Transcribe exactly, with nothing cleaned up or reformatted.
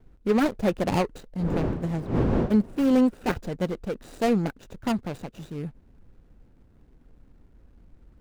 You might take it out, interrupted the husband, in feeling flattered that it takes so much to conquer such as you.